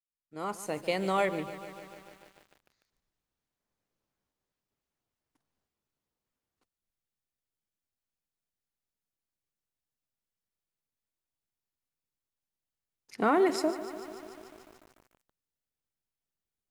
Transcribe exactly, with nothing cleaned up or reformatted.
Nossa, que é enorme. Olha só.